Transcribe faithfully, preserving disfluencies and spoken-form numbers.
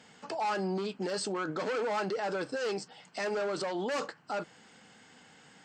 on neatness, we're going on to other things, and there was a look of